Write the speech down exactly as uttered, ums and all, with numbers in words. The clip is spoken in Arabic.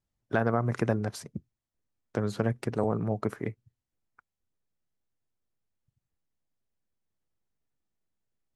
لا انا بعمل كده لنفسي. انت بالنسبه لك كده هو الموقف ايه؟